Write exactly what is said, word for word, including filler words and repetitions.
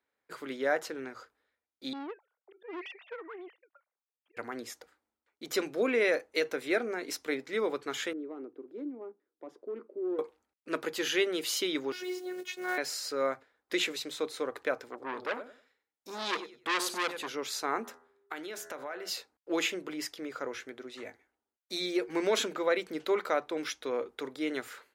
влиятельных и романистов. И тем более это верно и справедливо в отношении Ивана Тургенева, поскольку на протяжении всей его жизни, начиная с тысяча восемьсот сорок пятого года и до смерти Жорж Санд, они оставались очень близкими и хорошими друзьями. И мы можем говорить не только о том, что Тургенев